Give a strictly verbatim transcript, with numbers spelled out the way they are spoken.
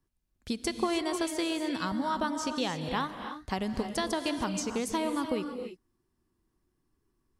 비트코인에서 쓰이는 암호화 방식이 아니라 다른 독자적인 방식을 사용하고 있고